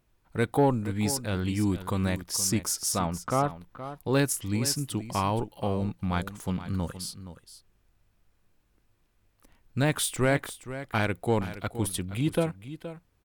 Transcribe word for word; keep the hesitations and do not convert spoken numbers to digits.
Recorded with a Lewitt Connect six sound card, let's listen to our own microphone noise. Next track, I recorded acoustic guitar,